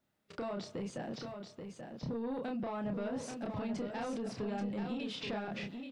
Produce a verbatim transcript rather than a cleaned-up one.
God, they said. God, they said. Paul and Barnabas appointed elders for them in each church